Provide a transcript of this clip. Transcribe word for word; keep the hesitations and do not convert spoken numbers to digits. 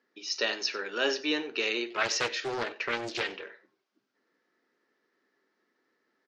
E stands for lesbian, gay, bisexual, and transgender.